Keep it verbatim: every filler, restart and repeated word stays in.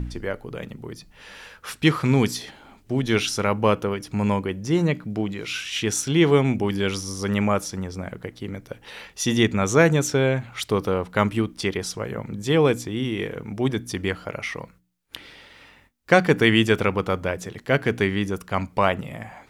тебя куда-нибудь впихнуть. Будешь зарабатывать много денег, будешь счастливым, будешь заниматься, не знаю, какими-то, сидеть на заднице, что-то в компьютере своем делать, и будет тебе хорошо. Как это видит работодатель, как это видит компания,